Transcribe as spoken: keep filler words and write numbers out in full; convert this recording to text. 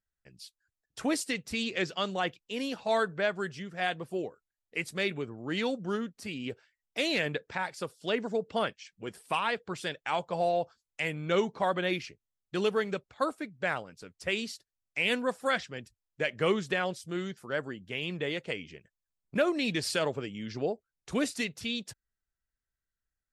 Twisted Tea is unlike any hard beverage you've had before. It's made with real brewed tea and packs a flavorful punch with five percent alcohol and no carbonation, delivering the perfect balance of taste and refreshment that goes down smooth for every game day occasion. No need to settle for the usual. Twisted Tea